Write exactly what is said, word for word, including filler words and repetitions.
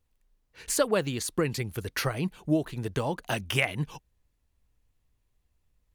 So whether you're sprinting for the train, walking the dog again,